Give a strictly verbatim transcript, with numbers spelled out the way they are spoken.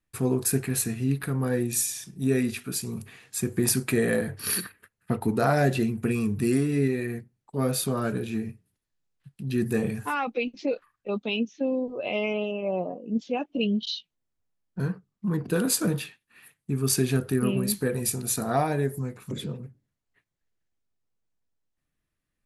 falou que você quer ser rica, mas e aí, tipo assim, você pensa o que é faculdade, é empreender? Qual é a sua área de, de ideia? Ah, eu penso, eu penso é, em ser atriz. Hã? Muito interessante. E você já teve alguma Sim. experiência nessa área? Como é que funciona?